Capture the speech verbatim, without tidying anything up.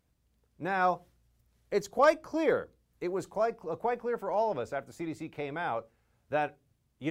Now, it's quite clear, it was quite, quite clear for all of us after the C D C came out that